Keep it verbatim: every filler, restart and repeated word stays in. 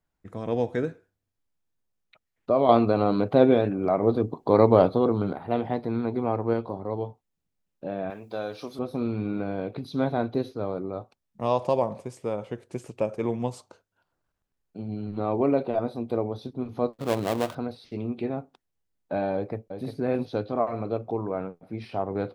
الكهرباء وكده. طبعا ده انا متابع العربيات اللي بالكهرباء، يعتبر من احلام حياتي ان انا اجيب عربيه كهرباء. آه، يعني انت شفت مثلا، آه، اكيد سمعت عن تسلا ولا؟ اه طبعا تسلا، شركة تسلا بتاعت ايلون ماسك. أمم، انا بقول لك يعني مثلا انت لو بصيت من فتره من اربع خمس سنين كده، آه، كانت تسلا هي المسيطره على المجال كله، يعني مفيش عربيات